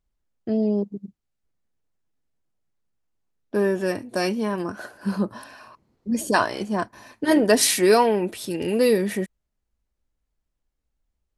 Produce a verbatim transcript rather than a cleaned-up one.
嗯，对对对，等一下嘛，我想一下，那你的使用频率是？